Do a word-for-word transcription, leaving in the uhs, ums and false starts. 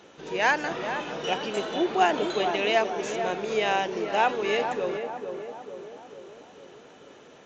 tiana, lakini kubwa ni kuendelea kusimamia nidhamu yetu ya